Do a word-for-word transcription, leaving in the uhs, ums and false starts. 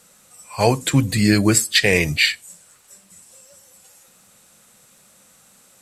How to deal with change.